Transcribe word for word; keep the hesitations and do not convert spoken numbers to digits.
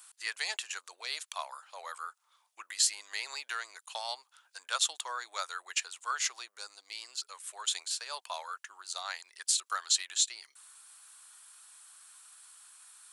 The advantage of the wave power, however, would be seen mainly during the calm and desultory weather which has virtually been the means of forcing sail power to resign its supremacy to steam.